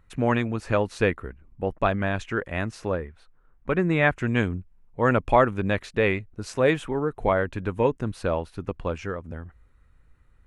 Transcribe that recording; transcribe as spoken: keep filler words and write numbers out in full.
This morning was held sacred, both by master and slaves. But in the afternoon, or in a part of the next day, the slaves were required to devote themselves to the pleasure of their